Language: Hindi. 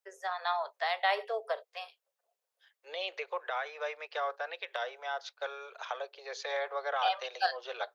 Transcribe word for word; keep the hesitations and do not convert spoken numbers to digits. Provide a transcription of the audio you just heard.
जाना होता है, डाई तो करते हैं। नहीं देखो डाई वाई में क्या होता है ना कि डाई में आजकल हालांकि जैसे ऐड वगैरह आते हैं, लेकिन मुझे लगता